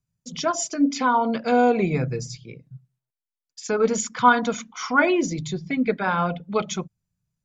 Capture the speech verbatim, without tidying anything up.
just in town earlier this year. So it is kind of crazy to think about what took